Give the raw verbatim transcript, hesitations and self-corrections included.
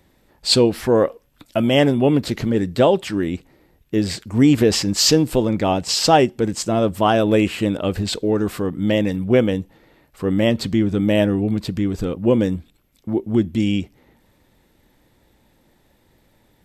So for a man and woman to commit adultery is grievous and sinful in God's sight, but it's not a violation of his order for men and women. For a man to be with a man or a woman to be with a woman w- would be